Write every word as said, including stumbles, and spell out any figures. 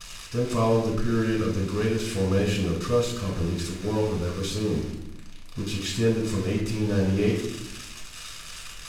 Then followed the period of the greatest formation of trust companies the world had ever seen, which extended from eighteen ninety-eight